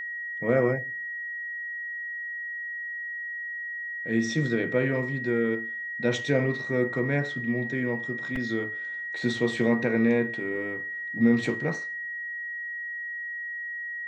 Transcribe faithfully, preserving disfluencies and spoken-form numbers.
Ouais, ouais. Et ici, vous n'avez pas eu envie de d'acheter un autre euh, commerce ou de monter une entreprise, euh, que ce soit sur Internet, euh, ou même sur place?